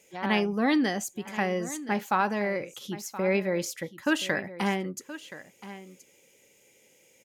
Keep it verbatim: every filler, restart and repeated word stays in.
Yeah. And I learned this because learned this my father because keeps my father very, very strict kosher. Very, very and strict kosher. And